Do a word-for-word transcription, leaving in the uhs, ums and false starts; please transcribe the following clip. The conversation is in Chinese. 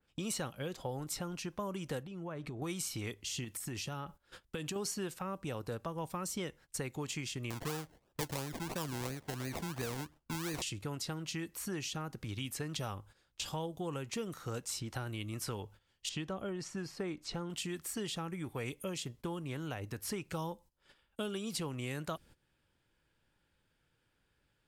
影响儿童枪支暴力的另外一个威胁是自杀。本周四发表的报告发现，在过去十年中，儿童、青少年和年轻人因为使用枪支自杀的比例增长，超过了任何其他年龄组。十到二十四岁枪支自杀率为二十多年来的最高。二零一九年到